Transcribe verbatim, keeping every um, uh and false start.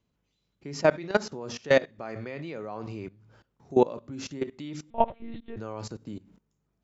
His happiness was shared by many around him who were appreciative of his generosity.